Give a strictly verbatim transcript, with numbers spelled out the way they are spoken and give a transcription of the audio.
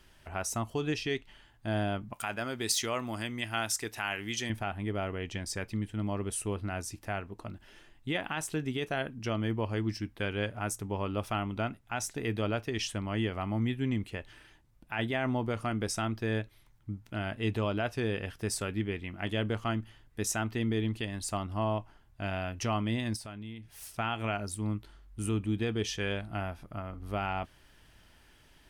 هستن. خودش یک قدم بسیار مهمی هست که ترویج این فرهنگ برابری جنسیتی میتونه ما رو به صلح نزدیکتر بکنه. یه اصل دیگه در جامعه بهایی وجود داره، اصل بهاءالله فرمودن اصل عدالت اجتماعیه و ما میدونیم که اگر ما بخوایم به سمت عدالت اقتصادی بریم، اگر بخوایم به سمت این بریم که انسان‌ها، جامعه انسانی فقر از اون زدوده بشه و